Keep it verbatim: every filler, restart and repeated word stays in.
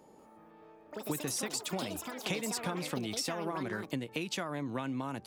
With the six twenty, cadence comes from the accelerometer in the H R M run monitor.